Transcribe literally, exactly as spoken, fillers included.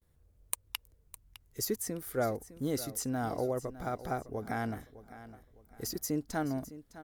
Asutene Frau nye asutene a ɔware papaapa wɔ Ghana. Asutene Tano